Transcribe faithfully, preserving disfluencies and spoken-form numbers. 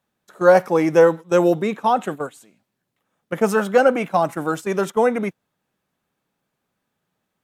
correctly, there, there will be controversy. Because there's going to be controversy. There's going to be